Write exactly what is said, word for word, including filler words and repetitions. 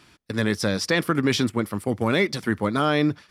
And then it says Stanford admissions went from four point eight to three point nine.